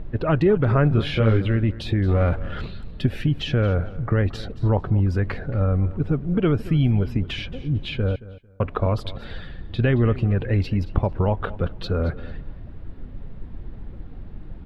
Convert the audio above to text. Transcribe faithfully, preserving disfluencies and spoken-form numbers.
The idea behind this show is really to uh, to feature great rock music um, with a bit of a theme with each each uh, podcast. Today we're looking at eighties pop rock, but uh,